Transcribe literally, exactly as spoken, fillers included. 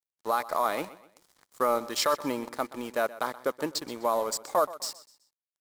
black eye from the sharpening company that backed up into me while I was parked